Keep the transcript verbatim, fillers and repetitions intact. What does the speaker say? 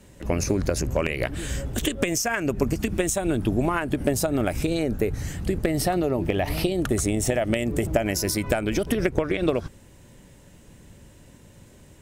Consulta a su colega. No estoy pensando, porque estoy pensando en Tucumán, estoy pensando en la gente, estoy pensando en lo que la gente sinceramente está necesitando. Yo estoy recorriendo los...